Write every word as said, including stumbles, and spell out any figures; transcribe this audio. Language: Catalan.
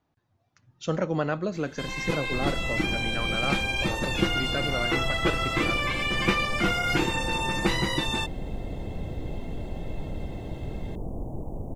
Són recomanables l'exercici regular com caminar o nedar o altres activitats de baix impacte articular.